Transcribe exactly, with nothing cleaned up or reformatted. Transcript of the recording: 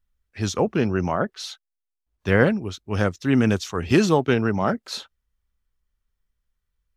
his opening remarks. Darren was, will have three minutes for his opening remarks.